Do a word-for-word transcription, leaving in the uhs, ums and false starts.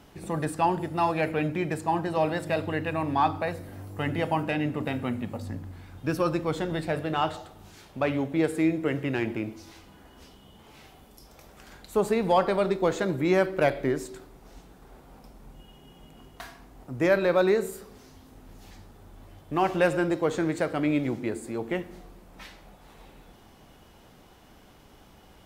So discount कितना हो गया twenty, discount is always calculated on mark price, twenty upon ten into ten, twenty percent. This was the question which has been asked by U P S C in twenty nineteen. So see, whatever the question we have practiced, their level is not less than the question which are coming in U P S C, okay.